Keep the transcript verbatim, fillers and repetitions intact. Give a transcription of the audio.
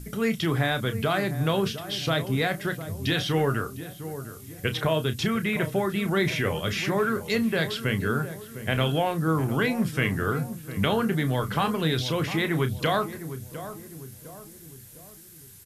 to have a diagnosed psychiatric disorder. It's called the two D to four D ratio, a shorter index finger and a longer ring finger, known to be more commonly associated with dark